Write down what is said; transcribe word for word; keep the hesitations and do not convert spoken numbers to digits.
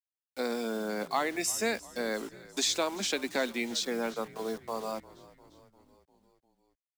e, ailesi e, dışlanmış radikal dini şeylerden dolayı falan abi.